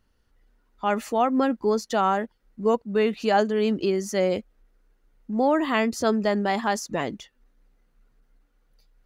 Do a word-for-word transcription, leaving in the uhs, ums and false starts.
Her former co-star Gökberk Yıldırım is uh, more handsome than my husband.